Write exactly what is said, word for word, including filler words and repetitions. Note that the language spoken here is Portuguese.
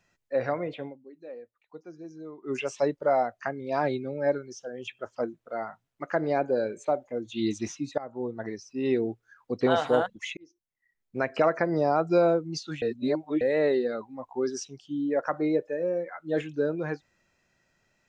É, realmente é uma boa ideia, porque quantas vezes eu, eu já saí para caminhar e não era necessariamente para fazer para uma caminhada, sabe, aquela de exercício, ah, vou emagrecer ou, ou tenho um Aham. foco X. Naquela caminhada me surgiu alguma ideia, alguma coisa assim que eu acabei até me ajudando a